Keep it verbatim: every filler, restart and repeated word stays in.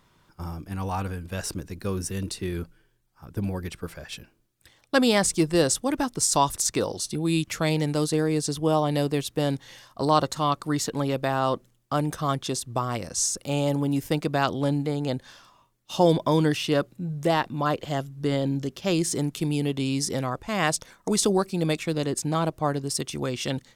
um, and a lot of investment that goes into uh, the mortgage profession. Let me ask you this. What about the soft skills? Do we train in those areas as well? I know there's been a lot of talk recently about unconscious bias. And when you think about lending and home ownership, that might have been the case in communities in our past. Are we still working to make sure that it's not a part of the situation